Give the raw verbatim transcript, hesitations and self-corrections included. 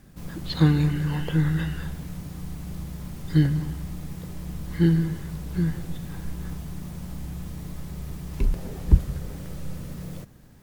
Something more to remember. Mm. Mm. Mm.